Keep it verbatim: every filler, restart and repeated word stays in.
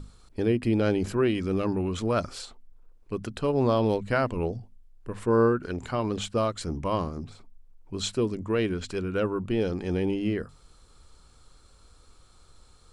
In eighteen ninety-three, the number was less, but the total nominal capital, preferred and common stocks and bonds, was still the greatest it had ever been in any year.